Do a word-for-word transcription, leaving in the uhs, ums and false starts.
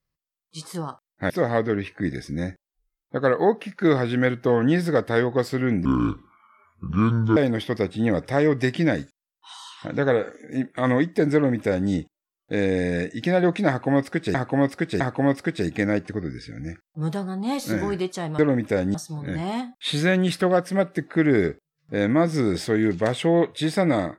実は。はい。実はハードル低いですね。だから大きく始めるとニーズが多様化するんで、現代の人たちには対応できない。だから、あの、いってんゼロ みたいに、えー、いきなり大きな箱物作っちゃ、箱物作っちゃ、箱物作っちゃいけないってことですよね。無駄がね、すごい出ちゃいます。ゼロみたいに、もんね、自然に人が集まってくる、えー、まずそういう場所、小さな